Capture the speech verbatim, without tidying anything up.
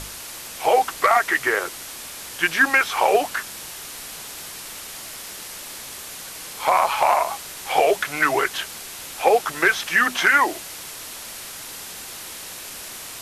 Hulk back again. Did you miss Hulk? Ha ha. Hulk knew it. Hulk missed you too.